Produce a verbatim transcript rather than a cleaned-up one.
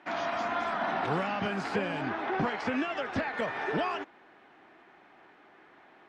Robinson breaks another tackle. One.